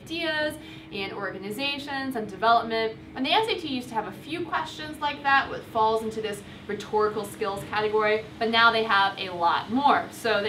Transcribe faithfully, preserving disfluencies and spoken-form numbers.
ideas in organizations and development. And the S A T used to have a few questions like that, which falls into this rhetorical skills category, but now they have a lot more. So